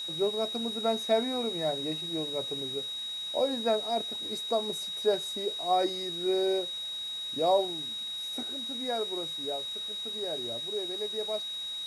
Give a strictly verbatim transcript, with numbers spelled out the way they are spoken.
Yozgat'ımızı ben seviyorum yani, yeşil Yozgat'ımızı. O yüzden artık İstanbul stresi ayrı. Ya sıkıntı bir yer burası ya. Sıkıntı bir yer ya. Buraya belediye baş